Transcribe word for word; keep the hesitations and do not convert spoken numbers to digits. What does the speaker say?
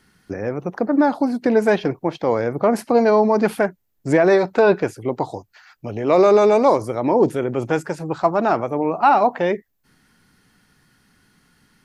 ואתה תקבל מאה אחוז utilization, כמו שאתה אוהב, וכל המספרים יראו מאוד יפה. זה יעלה יותר כסף, לא פחות. אומר לי, לא, לא, לא, לא, לא, זה רמאות, זה לבזבז כסף בכוונה, ואתה אומר לו, אה, אוקיי.